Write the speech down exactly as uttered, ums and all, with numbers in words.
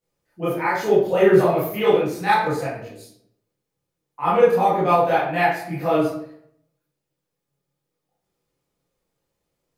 with actual players on the field and snap percentages. I'm going to talk about that next because